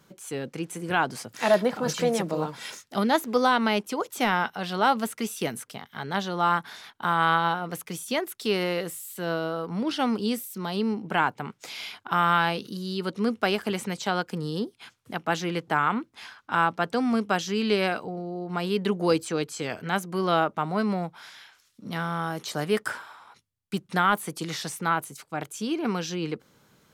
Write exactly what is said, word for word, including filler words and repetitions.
тридцать градусов. А родных в Москве не было? У нас была моя тетя, жила в Воскресенске. Она жила а, в Воскресенске с мужем и с моим братом. А, и вот мы поехали сначала к ней, пожили там, а потом мы пожили у моей другой тети. Нас было, по-моему, человек пятнадцать или шестнадцать в квартире мы жили.